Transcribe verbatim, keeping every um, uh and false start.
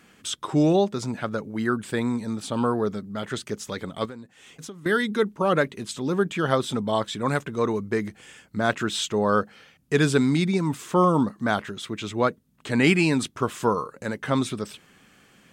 It's cool. Doesn't have that weird thing in the summer where the mattress gets like an oven. It's a very good product. It's delivered to your house in a box. You don't have to go to a big mattress store. It is a medium firm mattress, which is what Canadians prefer. And it comes with a th-